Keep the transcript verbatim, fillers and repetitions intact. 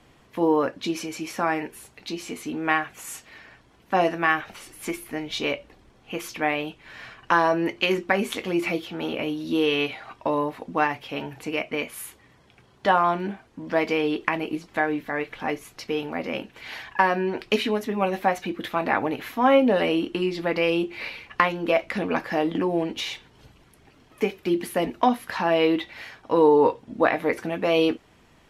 for G C S E Science, G C S E Maths, Further Maths, Citizenship, History. Um, it has basically taken me a year of working to get this done, ready, and it is very, very close to being ready. Um, if you want to be one of the first people to find out when it finally is ready and get kind of like a launch fifty percent off code or whatever it's going to be,